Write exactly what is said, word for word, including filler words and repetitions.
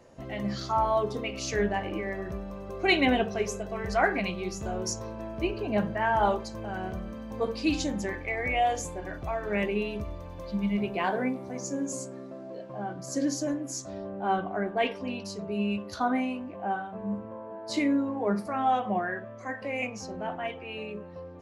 and how to make sure that you're putting them in a place that learners are going to use those. Thinking about um, locations or areas that are already community gathering places. Um, citizens um, are likely to be coming um, to or from or parking, so that might be